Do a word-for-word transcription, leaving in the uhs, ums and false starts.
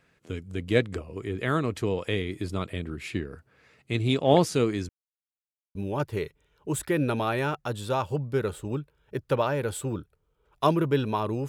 the, the get-go. Aaron O'Toole, A, is not Andrew Scheer. And he also is मुआ थे उसके नमाया अज्जा हुब्ब रसूल इत्तबाए रसूल अम्र बिल मारूफ